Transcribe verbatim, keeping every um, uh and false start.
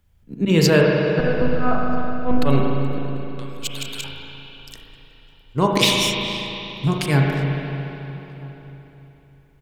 Niin se on Nokia, Nokian